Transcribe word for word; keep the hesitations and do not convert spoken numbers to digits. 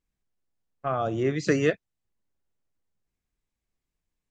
हाँ, ये भी सही है।